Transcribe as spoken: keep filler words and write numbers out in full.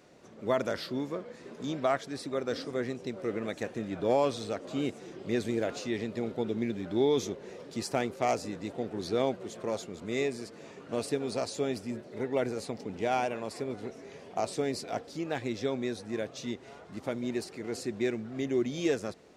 guarda-chuva, e embaixo desse guarda-chuva a gente tem programa que atende idosos. Aqui mesmo em Irati a gente tem um condomínio do idoso que está em fase de conclusão para os próximos meses. Nós temos ações de regularização fundiária, nós temos ações aqui na região mesmo de Irati de famílias que receberam melhorias nas